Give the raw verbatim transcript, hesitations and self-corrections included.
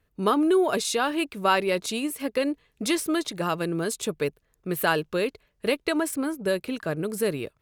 ممنوعہ اشیاء ہٕکۍ واریاہ چیز ہٮ۪کن جسمٕچ گہاوَن منٛز چھُپِتھ، مثال پٲٹھۍ ریکٹمس منٛز دٲخٕل کرنُک ذٔریعہٕ۔